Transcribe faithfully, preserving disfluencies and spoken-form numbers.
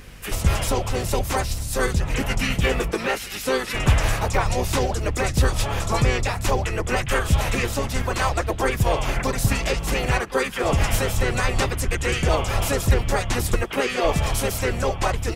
So clean, so fresh, surgeon. Hit the D M if the message is urgent. I got more soul than the black church. My man got told in the black curse. He a soldier went out like a brave hole. But he see eighteen out of graveyard. Since then, I ain't never take a day off. Since then, practice for the playoffs. Since then, nobody can